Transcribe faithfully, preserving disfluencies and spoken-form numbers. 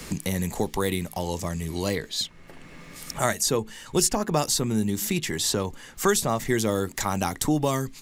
and incorporating all of our new layers. All right, so let's talk about some of the new features. So first off, here's our Condoc toolbar.